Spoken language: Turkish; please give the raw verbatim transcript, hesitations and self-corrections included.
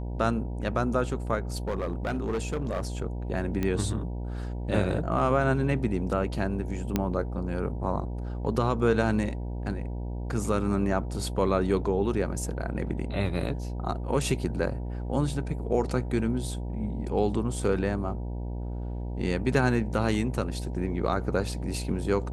Ben ya ben daha çok farklı sporlarla ben de uğraşıyorum da az çok yani biliyorsun. Hı hı. Ee, Evet. ama ben hani ne bileyim daha kendi vücuduma odaklanıyorum falan. O daha böyle hani hani kızlarının yaptığı sporlar yoga olur ya mesela ne bileyim. Evet. A- O şekilde. Onun dışında pek ortak yönümüz olduğunu söyleyemem. Ya bir de hani daha yeni tanıştık dediğim gibi arkadaşlık ilişkimiz yok.